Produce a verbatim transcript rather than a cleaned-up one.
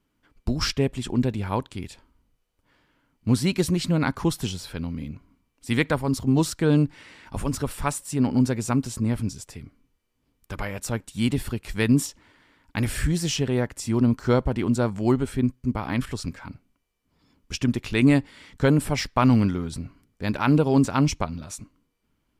buchstäblich unter die Haut geht. Musik ist nicht nur ein akustisches Phänomen. Sie wirkt auf unsere Muskeln, auf unsere Faszien und unser gesamtes Nervensystem. Dabei erzeugt jede Frequenz eine physische Reaktion im Körper, die unser Wohlbefinden beeinflussen kann. Bestimmte Klänge können Verspannungen lösen, während andere uns anspannen lassen.